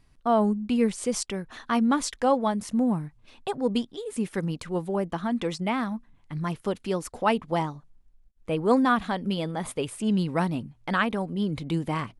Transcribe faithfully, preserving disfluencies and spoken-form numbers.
"Oh, dear sister, I must go once more. It will be easy for me to avoid the hunters now, and my foot feels quite well. They will not hunt me unless they see me running, and I don't mean to do that."